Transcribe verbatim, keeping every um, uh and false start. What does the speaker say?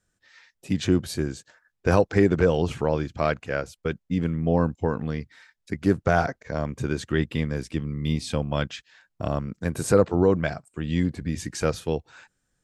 Teach Hoops is to help pay the bills for all these podcasts, but even more importantly, to give back um, to this great game that has given me so much, um, and to set up a roadmap for you to be successful